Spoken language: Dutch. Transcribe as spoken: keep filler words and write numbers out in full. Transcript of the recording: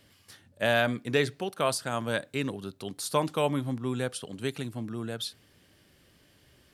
Um, in deze podcast gaan we in op de totstandkoming van Blue Labs, de ontwikkeling van Blue Labs.